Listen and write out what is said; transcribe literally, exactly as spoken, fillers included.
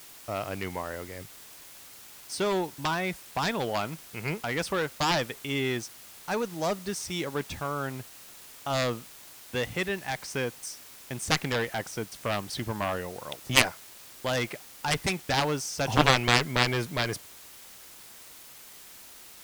uh, a new Mario game. So my final one, mm-hmm. I guess we're at five, is I would love to see a return of the hidden exits and secondary exits from Super Mario World. Yeah. Like, I think that was such Hold a... Hold on, mine, mine is... Mine is